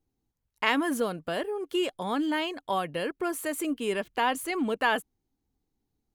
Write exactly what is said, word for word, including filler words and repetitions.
Amazon پر ان کی on line order processing کی رفتار سے متاثر